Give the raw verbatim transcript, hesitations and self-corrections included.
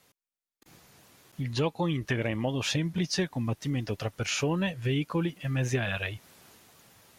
Il gioco integra in modo semplice il combattimento tra persone, veicoli e mezzi aerei.